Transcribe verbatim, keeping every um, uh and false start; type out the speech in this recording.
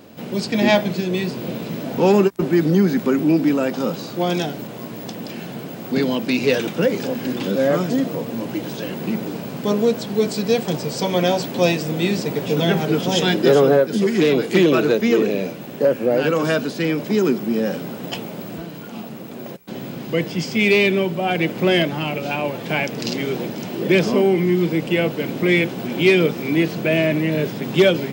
What's going to happen to the music? Oh, there'll be music, but it won't be like us. Why not? We won't be here to play it. We'll be the same people. We won't be the same people. But what's what's the difference if someone else plays the music, if they learn how to play it? They don't have the same feelings that we have. That's right. They don't have the same feelings we have. But you see, there ain't nobody playing how to our type of music. This old music here been played for years, and this band here is together.